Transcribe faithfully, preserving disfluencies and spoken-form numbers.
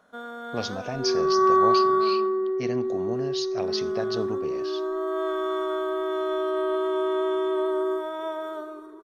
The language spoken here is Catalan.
Les matances de gossos eren comunes a les ciutats europees.